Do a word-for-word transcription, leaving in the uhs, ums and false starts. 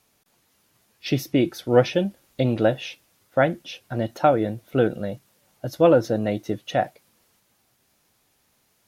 She speaks Russian, English, French and Italian fluently, as well as her native Czech.